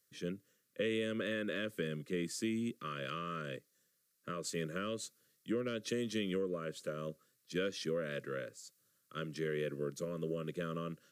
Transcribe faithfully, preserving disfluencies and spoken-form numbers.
A M and F M K C I I. Halcyon House, you're not changing your lifestyle, just your address. I'm Jerry Edwards on the one to count on